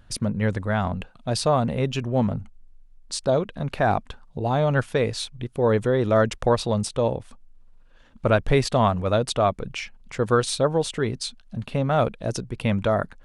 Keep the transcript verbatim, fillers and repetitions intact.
near the ground, I saw an aged woman, stout and capped, lie on her face before a very large porcelain stove. But I paced on without stoppage, traversed several streets, and came out, as it became dark,